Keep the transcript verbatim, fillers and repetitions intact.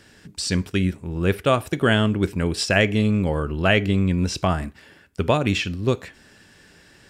Simply lift off the ground with no sagging or lagging in the spine. The body should look